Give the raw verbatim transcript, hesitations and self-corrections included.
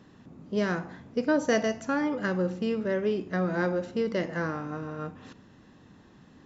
ya, because at that time I will feel very I will I will feel that uh